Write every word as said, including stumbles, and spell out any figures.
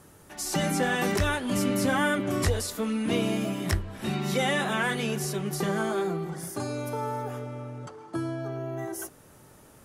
Since I've gotten some time just for me, yeah, I need some time.